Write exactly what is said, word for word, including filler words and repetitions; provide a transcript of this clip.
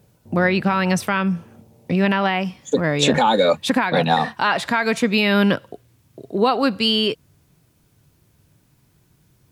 Where are you calling us from? Are you in L A? Where are you? Chicago. Chicago. Right now. Uh, Chicago Tribune. What would be